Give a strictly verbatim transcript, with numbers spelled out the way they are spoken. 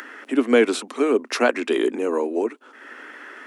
He'd have made a superb tragedy, Nero would.